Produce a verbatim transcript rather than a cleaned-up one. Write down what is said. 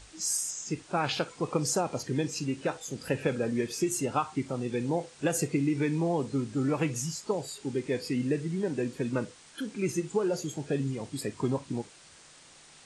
c'est pas à chaque fois comme ça, parce que même si les cartes sont très faibles à l'U F C, c'est rare qu'il y ait un événement. Là, c'était l'événement de, de leur existence au B K F C. Il l'a dit lui-même, David Feldman. Toutes les étoiles, là, se sont alignées. En plus, avec Conor qui monte